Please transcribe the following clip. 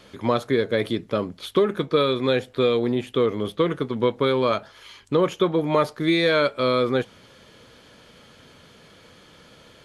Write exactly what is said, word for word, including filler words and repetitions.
в Москве какие-то там столько-то, значит, уничтожено, столько-то БПЛА. Но вот чтобы в Москве, значит,